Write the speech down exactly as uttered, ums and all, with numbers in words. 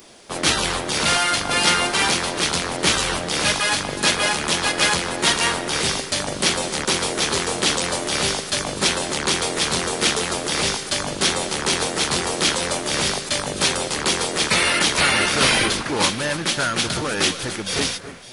Man, it's time to play. Take a big